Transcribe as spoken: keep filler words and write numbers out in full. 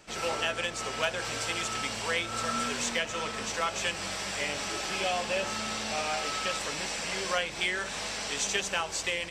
Evidence the weather continues to be great in terms of their schedule of construction, and to see all this uh, is just from this view right here is just outstanding.